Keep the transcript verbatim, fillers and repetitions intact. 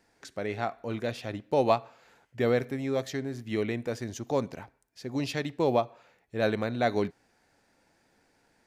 expareja Olga Sharipova de haber tenido acciones violentas en su contra. Según Sharipova, el alemán la golpeó